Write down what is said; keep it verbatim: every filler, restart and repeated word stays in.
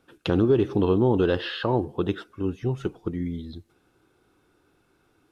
qu'un nouvel effondrement de la chambre d'explosion se produise.